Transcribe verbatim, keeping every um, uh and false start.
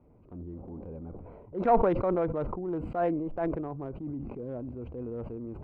Fand ich irgendwie unter der Map. Ich hoffe, ich konnte euch was Cooles zeigen. Ich danke nochmal Phoebe äh, an dieser Stelle, dass er mir